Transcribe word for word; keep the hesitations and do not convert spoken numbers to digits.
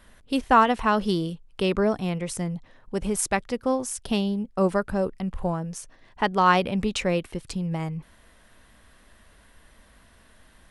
He thought of how he, Gabriel Anderson, with his spectacles, cane, overcoat, and poems, had lied and betrayed fifteen men.